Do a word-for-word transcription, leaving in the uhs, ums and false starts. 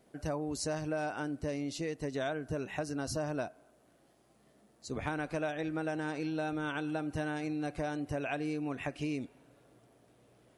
جعلته سهلا أنت إن شئت جعلت الحزن سهلا. سبحانك لا علم لنا إلا ما علمتنا إنك أنت العليم الحكيم.